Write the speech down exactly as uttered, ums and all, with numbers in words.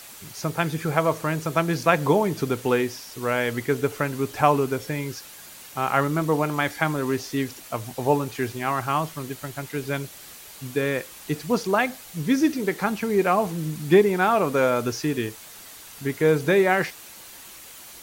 sometimes if you have a friend, sometimes it's like going to the place, right? Because the friend will tell you the things. Uh, I remember when my family received uh, volunteers in our house from different countries, and the it was like visiting the country without getting out of the, the city, because they are